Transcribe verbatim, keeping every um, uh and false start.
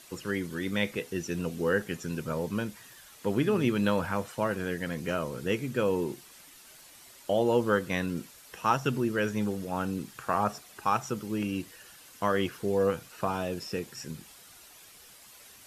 three remake is in the work, it's in development, but we don't even know how far they're gonna go. They could go all over again, possibly Resident Evil one, possibly R E four, five, six, and